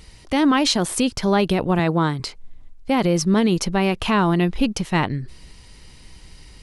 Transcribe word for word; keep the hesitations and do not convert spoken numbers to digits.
Them I shall seek till I get what I want. That is, money to buy a cow and a pig to fatten.